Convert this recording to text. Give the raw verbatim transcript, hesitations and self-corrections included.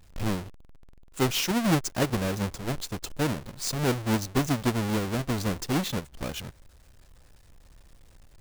Hmm. For surely it's agonizing to watch the torment of someone who is busy giving you a representation of pleasure.